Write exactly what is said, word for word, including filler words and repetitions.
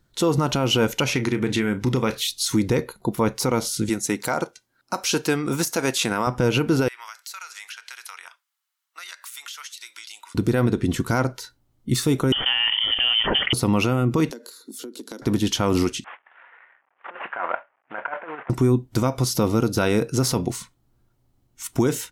co oznacza, że w czasie gry będziemy budować swój deck, kupować coraz więcej kart, a przy tym wystawiać się na mapę, żeby zajmować coraz większe terytoria. No jak w większości deck buildingów dobieramy do pięciu kart i w swojej kolei co możemy, bo i tak wszelkie karty będzie trzeba odrzucić. Co ciekawe, na kartach występują dwa podstawowe rodzaje zasobów. Wpływ